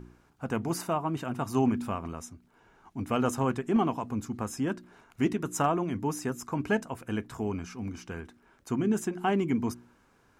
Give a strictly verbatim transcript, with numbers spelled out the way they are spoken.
hat der Busfahrer mich einfach so mitfahren lassen. Und weil das heute immer noch ab und zu passiert, wird die Bezahlung im Bus jetzt komplett auf elektronisch umgestellt. Zumindest in einigen Bussen.